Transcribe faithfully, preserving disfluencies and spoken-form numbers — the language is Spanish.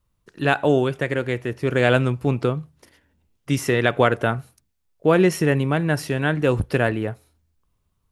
La, oh, esta creo que te estoy regalando un punto. Dice la cuarta. ¿Cuál es el animal nacional de Australia?